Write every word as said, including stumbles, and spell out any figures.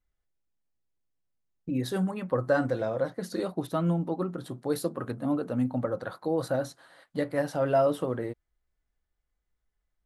Y eso es muy importante. La verdad es que estoy ajustando un poco el presupuesto porque tengo que también comprar otras cosas, ya que has hablado sobre